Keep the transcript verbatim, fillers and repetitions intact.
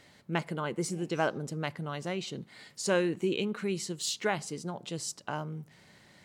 mechani- This is the development of mechanization. So the increase of stress is not just um,